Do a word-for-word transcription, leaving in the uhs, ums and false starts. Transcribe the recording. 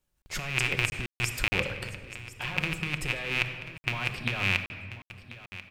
trying to get his keys to work. I have with me today Mike Young.